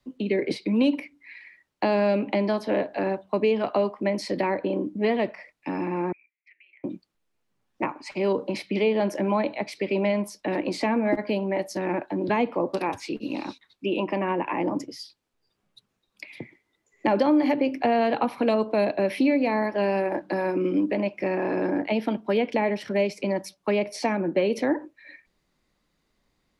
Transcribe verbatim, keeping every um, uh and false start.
Ieder is uniek. Um, en dat we uh, proberen ook mensen daarin werk uh, te bieden. Nou, het is een heel inspirerend en mooi experiment uh, in samenwerking met uh, een wijkcoöperatie uh, die in Kanaleneiland is. Nou, dan heb ik uh, de afgelopen uh, vier jaar uh, um, ben ik uh, een van de projectleiders geweest in het project Samen Beter.